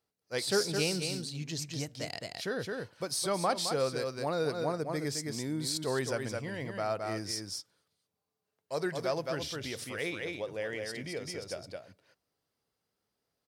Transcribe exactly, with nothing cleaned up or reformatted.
Like certain, certain games, games, you just, you just get, get that. that. Sure, sure. But, but so, so much so that, that one of the one of the, one biggest, of the biggest news stories, stories I've been, I've been hearing, hearing about, about is, is other developers, developers should be afraid, afraid of what Larry, Larry Studios, Studios has done. Has done.